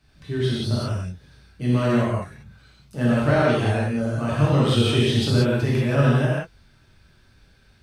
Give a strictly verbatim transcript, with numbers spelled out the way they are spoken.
Pearson sign in my yard. And I proudly had it. Uh, my homeowners association said that I'd take it down, and that